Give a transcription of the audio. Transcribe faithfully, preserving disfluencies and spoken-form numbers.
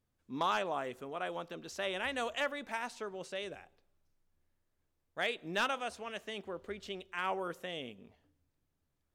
my life and what I want them to say. And I know every pastor will say that, right? None of us want to think we're preaching our thing.